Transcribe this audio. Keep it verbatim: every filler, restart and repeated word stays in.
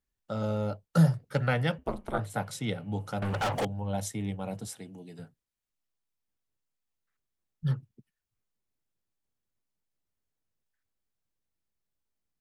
eh, kenanya per transaksi ya, bukan akumulasi lima ratus ribu gitu. Hmm.